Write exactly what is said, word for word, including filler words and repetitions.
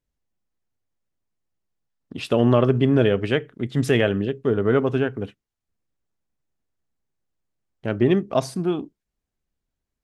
İşte onlar da bin lira yapacak ve kimse gelmeyecek. Böyle böyle batacaklar. Ya benim aslında